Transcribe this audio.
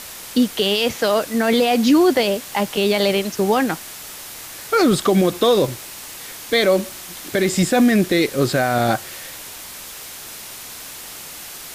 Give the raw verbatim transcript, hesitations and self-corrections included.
y que eso no le ayude a que ella le den su bono. Pues como todo. Pero precisamente, o sea,